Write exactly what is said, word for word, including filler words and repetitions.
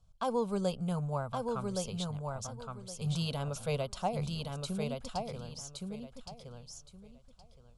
I will relate no more of our I will relate no more of our conversation. Indeed, I'm afraid I tired. Indeed, I'm afraid I tired. Too many particulars. Too many particulars.